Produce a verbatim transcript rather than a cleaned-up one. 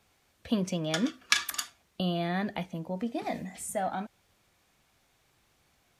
painting in, and I think we'll begin. So I'm um,